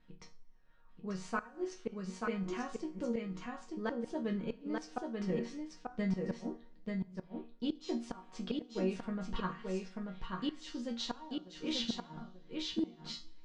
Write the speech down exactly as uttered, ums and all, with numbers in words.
Was Silas was fantastic the fantastic less of an ignis of an ignis than his own than his own? Each had sought to get away from a past. Away from a past. Each was a child. Each was a child. Ishmael.